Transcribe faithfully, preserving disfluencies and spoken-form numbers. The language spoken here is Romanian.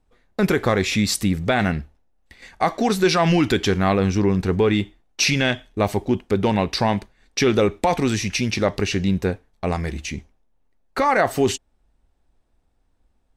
între care și Steve Bannon. A curs deja multă cerneală în jurul întrebării cine l-a făcut pe Donald Trump cel de-al patruzeci și cincilea președinte al Americii. Care a fost